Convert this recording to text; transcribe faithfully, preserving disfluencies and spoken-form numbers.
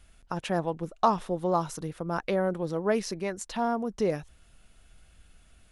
I traveled with awful velocity, for my errand was a race against time with death.